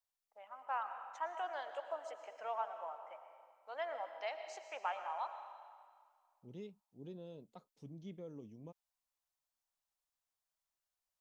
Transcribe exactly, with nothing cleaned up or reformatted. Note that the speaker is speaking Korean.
네, 항상 찬조는 조금씩 이렇게 들어가는 것 같아. 너네는 어때? 식비 많이 나와? 우리? 우리는 딱 분기별로 육만